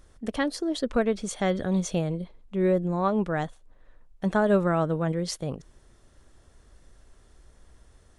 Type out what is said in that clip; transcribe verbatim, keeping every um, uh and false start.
The counselor supported his head on his hand, drew a long breath, and thought over all the wondrous things.